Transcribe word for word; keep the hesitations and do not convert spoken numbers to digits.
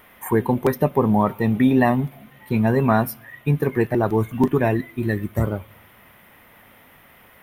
Fue compuesta por Morten Veland, quien además interpreta la voz gutural y la guitarra.